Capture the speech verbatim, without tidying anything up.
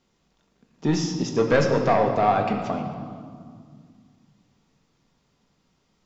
This is the best otak-otak I can find.